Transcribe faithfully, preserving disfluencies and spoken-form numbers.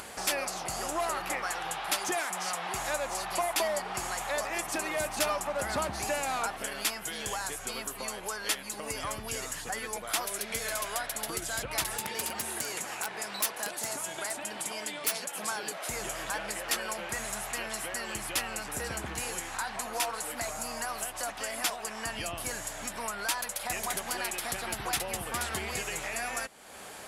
is rocking, decked, and it's fumbled and into the end zone for the touchdown. I put it in for you, I spin for you, whatever you with, I'm with it. How you gon' cost to get out rockin' with I got some lit in the city. I've been multitasking, rapping and being the daddy to my little kids. I've been spinning on business and spinning and spinning and spinning until I'm dead. I do all the smack, you never step or help with none of you killing. You doing a lot of cat, watch when I catch them whack in front of me.